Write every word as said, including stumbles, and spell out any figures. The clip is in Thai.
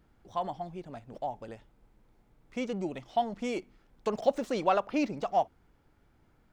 เข้ามาห้องพี่ทำไมหนูออกไปเลยพี่จะอยู่ในห้องพี่จนครบสิบสี่วันแล้วพี่ถึงจะออก